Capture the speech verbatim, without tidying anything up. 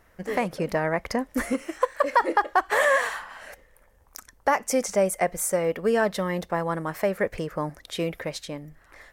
Thank you, director. Back to today's episode, we are joined by one of my favourite people, Jude Christian.